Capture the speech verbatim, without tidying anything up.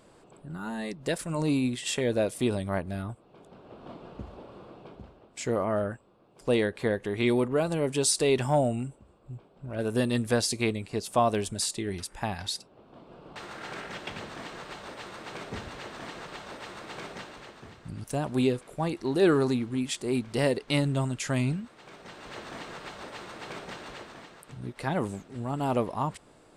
And I definitely share that feeling right now. I'm sure our player character here would rather have just stayed home rather than investigating his father's mysterious past. And with that, we have quite literally reached a dead end on the train. We've kind of run out of options.